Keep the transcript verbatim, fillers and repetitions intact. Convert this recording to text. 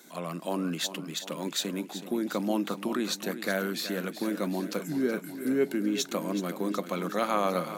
alan onnistumista? Onko se niin kuin, kuinka monta turistia käy siellä, kuinka monta yö, yöpymistä on vai kuinka paljon rahaa